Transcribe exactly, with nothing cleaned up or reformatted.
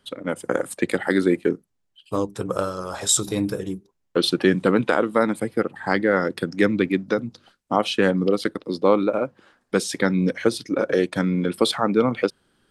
انا ف- افتكر حاجه زي كده. لو بتبقى حصتين تقريبا. حصتين. طب انت عارف بقى، انا فاكر حاجه كانت جامده جدا، معرفش هي المدرسه كانت قصدها ولا لا، بس كان حصه الأ- كان الفسحه عندنا الحصه